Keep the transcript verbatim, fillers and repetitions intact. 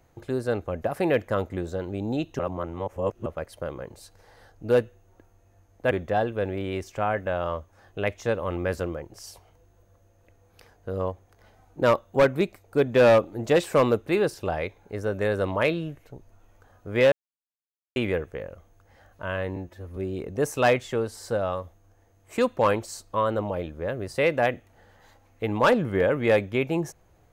conclusion, for definite conclusion, we need to run one more of experiments that that we dealt when we start uh, lecture on measurements. So, now what we could uh, judge from the previous slide is that there is a mild wear, severe wear, and we this slide shows uh, few points on the mild wear. We say that in mild wear we are getting